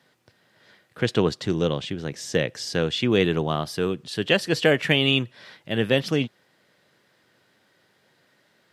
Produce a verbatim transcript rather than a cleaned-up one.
Crystal was too little. She was like six, so she waited a while. So so Jessica started training, and eventually